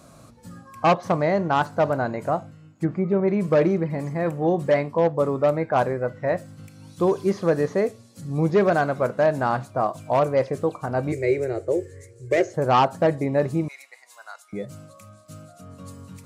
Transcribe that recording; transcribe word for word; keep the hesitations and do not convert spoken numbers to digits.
अब समय है नाश्ता बनाने का, क्योंकि जो मेरी बड़ी बहन है वो बैंक ऑफ बड़ौदा में कार्यरत है, तो इस वजह से मुझे बनाना पड़ता है नाश्ता। और वैसे तो खाना भी मैं ही बनाता हूँ, बस रात का डिनर ही मेरी बहन बनाती है।